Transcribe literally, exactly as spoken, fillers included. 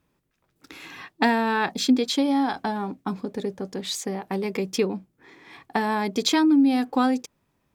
Uh, și de aceea uh, am hotărât totuși să aleg I T-ul. Uh, de ce anume Quality